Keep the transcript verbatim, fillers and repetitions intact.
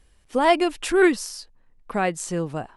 "Flag of truce!" cried Silver.